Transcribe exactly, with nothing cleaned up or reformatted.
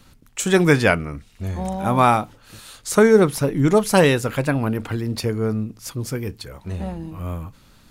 추정되지 않는 네. 아마 서유럽 사, 유럽 사회에서 가장 많이 팔린 책은 성서겠죠. 네. 어,